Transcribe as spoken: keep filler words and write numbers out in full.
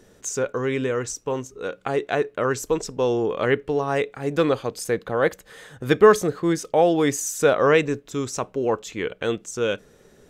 It's a really a respons uh, I, I, a responsible reply. I don't know how to say it correct. The person who is always uh, ready to support you and uh,